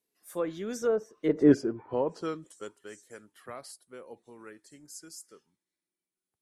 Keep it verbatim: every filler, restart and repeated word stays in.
For users, it is important that they can trust their operating system.